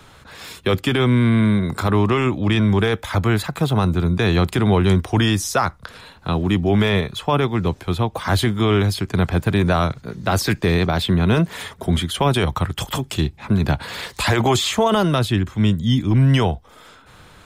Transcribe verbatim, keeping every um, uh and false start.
엿기름 가루를 우린 물에 밥을 삭혀서 만드는데 엿기름 원료인 보리싹, 우리 몸에 소화력을 높여서 과식을 했을 때나 배탈이 나, 났을 때 마시면은 공식 소화제 역할을 톡톡히 합니다. 달고 시원한 맛이 일품인 이 음료.